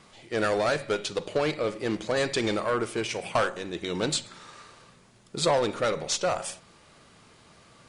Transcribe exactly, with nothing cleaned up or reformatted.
in our life, but to the point of implanting an artificial heart into humans. This is all incredible stuff.